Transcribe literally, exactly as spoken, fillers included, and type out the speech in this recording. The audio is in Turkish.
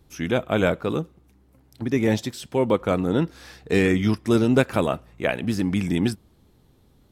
ile alakalı. Bir de Gençlik Spor Bakanlığı'nın e, yurtlarında kalan, yani bizim bildiğimiz